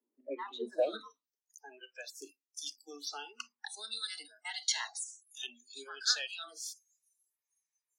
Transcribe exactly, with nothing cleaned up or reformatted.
Actions available. And we press the equal sign. Formula editor. Edit text. And here it said